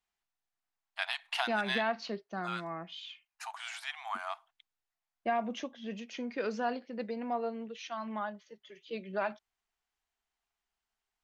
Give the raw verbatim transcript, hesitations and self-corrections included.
Yani hep Ya kendini gerçekten Evet, var. çok üzücü değil mi o ya? Ya bu çok üzücü çünkü özellikle de benim alanımda şu an maalesef Türkiye güzel